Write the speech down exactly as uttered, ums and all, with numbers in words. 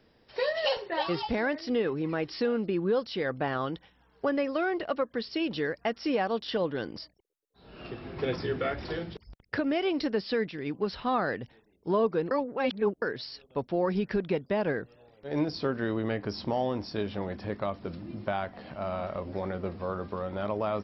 His parents knew he might soon be wheelchair-bound when they learned of a procedure at Seattle Children's. Can I see your back, too? Committing to the surgery was hard. Logan went worse before he could get better. In the surgery, we make a small incision. We take off the back uh, of one of the vertebrae, and that allows